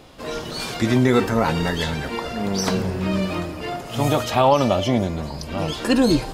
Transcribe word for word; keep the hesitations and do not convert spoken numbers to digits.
비린내 같은 걸 안 나게 하는 역할. 음. 정작 장어는 나중에 넣는 거구나. 끓으면.